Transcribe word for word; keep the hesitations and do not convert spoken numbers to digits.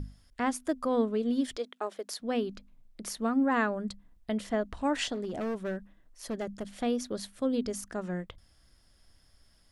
As the gull relieved it of its weight, it swung round and fell partially over so that the face was fully discovered.